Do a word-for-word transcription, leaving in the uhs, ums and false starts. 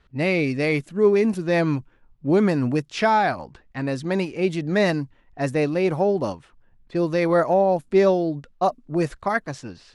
Nay, they threw into them women with child, and as many aged men as they laid hold of, till they were all filled up with carcasses.